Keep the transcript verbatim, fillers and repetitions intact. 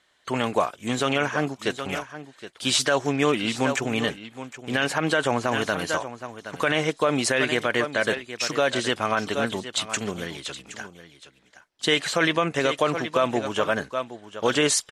대통령과 윤석열 한국 대통령, 기시다 후미오 일본 총리는 이날 삼 자 정상회담에서 북한의 핵과 미사일 개발에 따른 추가 제재 방안 등을 집중 논의할 예정입니다. 제이크 설리번 백악관 국가안보보좌관은 어제